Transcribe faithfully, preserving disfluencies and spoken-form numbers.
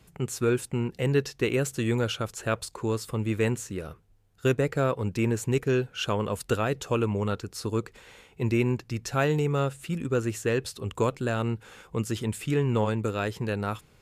achten zwölften endet der erste Jüngerschaftsherbstkurs von Vivencia. Rebecca und Denis Nickel schauen auf drei tolle Monate zurück, in denen die Teilnehmer viel über sich selbst und Gott lernen und sich in vielen neuen Bereichen der Nachfolge